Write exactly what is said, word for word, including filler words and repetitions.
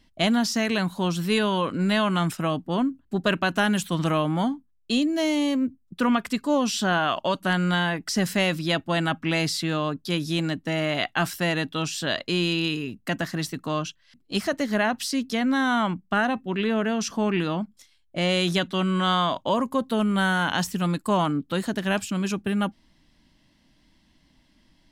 ένας έλεγχος δύο νέων ανθρώπων που περπατάνε στον δρόμο. Είναι τρομακτικός όταν ξεφεύγει από ένα πλαίσιο και γίνεται αυθαίρετος ή καταχρηστικός. Είχατε γράψει και ένα πάρα πολύ ωραίο σχόλιο ε, για τον όρκο των αστυνομικών. Το είχατε γράψει νομίζω πριν από...